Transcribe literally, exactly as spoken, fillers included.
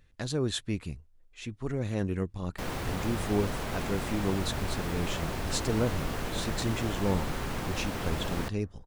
As I was speaking, she put her hand in her pocket and drew forth, after a few moments' consideration, a stiletto six inches long, which she placed on the table.